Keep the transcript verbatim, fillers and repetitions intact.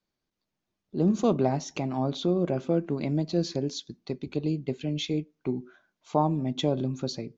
Lymphoblasts can also refer to immature cells which typically differentiate to form mature lymphocytes.